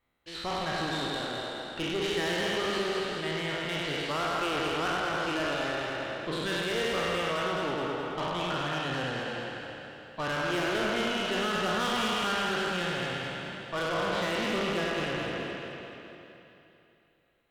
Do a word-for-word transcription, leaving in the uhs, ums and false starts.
खौफ महसूस होता कि जिस शायरी को मैंने अपने जज्बात के इजहार का वसीला लगाया उसमें मेरे पढ़ने वालों को अपनी कहानी नजर आई। और अब ये आलम है कि जहाँ जहाँ भी इंसान दस्तियाँ हैं और वहाँ शायरी बन जाती है।